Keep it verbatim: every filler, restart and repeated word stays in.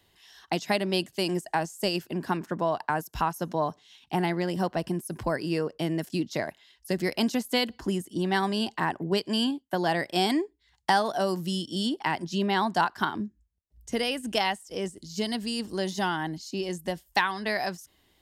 I try to make things as safe and comfortable as possible, and I really hope I can support you in the future. So if you're interested, please email me at Whitney, the letter N, L O V E, at gmail dot com. Today's guest is Genevieve Lejeune. She is the founder of